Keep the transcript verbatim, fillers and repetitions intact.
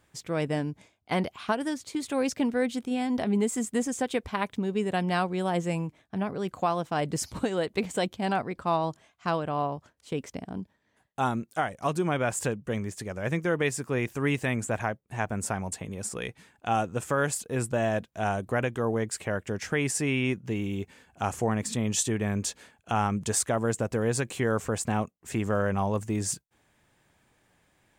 destroy them. And how do those two stories converge at the end? I mean, this is this is such a packed movie that I'm now realizing I'm not really qualified to spoil it because I cannot recall how it all shakes down. Um, all right, I'll do my best to bring these together. I think there are basically three things that ha- happen simultaneously. Uh, the first is that uh, Greta Gerwig's character Tracy, the uh, foreign exchange student, um, discovers that there is a cure for snout fever and all of these